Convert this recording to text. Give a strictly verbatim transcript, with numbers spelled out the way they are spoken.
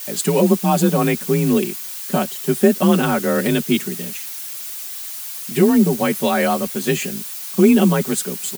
as to oviposit on a clean leaf, cut to fit on agar in a petri dish. During the whitefly oviposition, clean a microscope slide.